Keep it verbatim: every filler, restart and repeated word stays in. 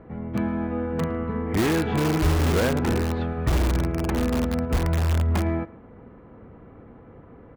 Here's a rabbit.